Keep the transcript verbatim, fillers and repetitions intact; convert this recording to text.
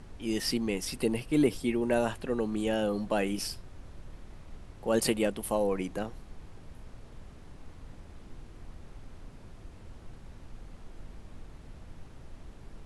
Y decime, si tenés que elegir una gastronomía de un país, ¿cuál sería tu favorita?